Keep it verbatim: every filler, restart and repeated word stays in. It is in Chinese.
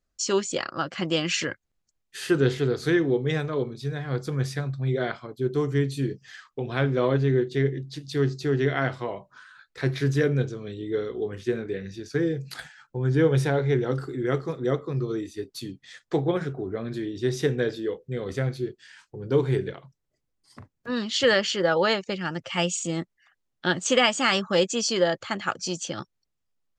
休闲了，看电视。是的，是的，所以我没想到我们今天还有这么相同一个爱好，就都追剧。我们还聊这个这个就就就这个爱好，它之间的这么一个我们之间的联系。所以，我们觉得我们下回可以聊更聊更聊更多的一些剧，不光是古装剧，一些现代剧有那偶像剧，我们都可以聊。嗯，是的，是的，我也非常的开心。嗯，期待下一回继续的探讨剧情。